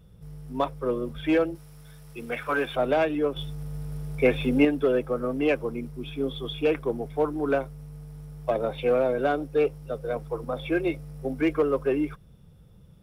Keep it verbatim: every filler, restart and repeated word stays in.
más producción y mejores salarios, crecimiento de economía con inclusión social como fórmula para llevar adelante la transformación y cumplir con lo que dijo